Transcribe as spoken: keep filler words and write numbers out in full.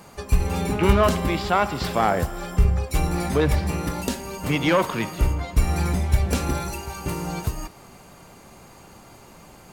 Do not be satisfied with mediocrity.